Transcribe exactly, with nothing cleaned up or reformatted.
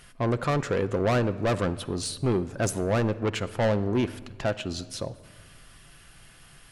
On the contrary, the line of leverance was smooth, as the line at which a falling leaf detaches itself.